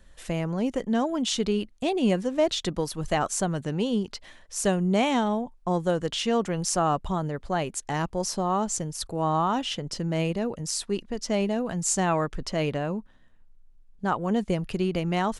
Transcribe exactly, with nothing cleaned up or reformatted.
family that no one should eat any of the vegetables without some of the meat. So now, although the children saw upon their plates applesauce and squash and tomato and sweet potato and sour potato, not one of them could eat a mouthful